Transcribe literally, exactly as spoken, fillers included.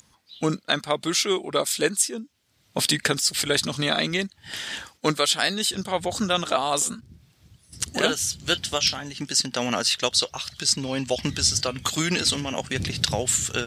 und ein paar Büsche oder Pflänzchen. Auf die kannst du vielleicht noch näher eingehen. Und wahrscheinlich in ein paar Wochen dann Rasen. Oder? Ja, das wird wahrscheinlich ein bisschen dauern. Also ich glaube so acht bis neun Wochen, bis es dann grün ist und man auch wirklich drauf äh,